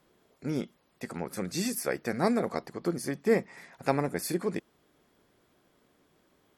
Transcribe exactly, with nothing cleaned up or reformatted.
に、っていうかもうその事実は一体何なのかってことについて頭の中にすり込んで